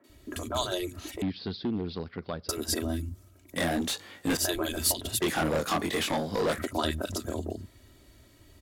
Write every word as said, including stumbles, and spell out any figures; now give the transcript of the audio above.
to a building, you just assume there's electric lights in the ceiling. And in the same way, this will just be kind of a computational electric light that's available.